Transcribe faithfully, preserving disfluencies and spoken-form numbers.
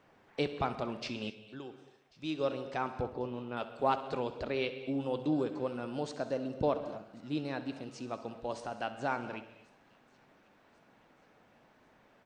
e pantaloncini blu. Vigor in campo con un quattro tre uno due con Moscatelli in porta, linea difensiva composta da Zandri,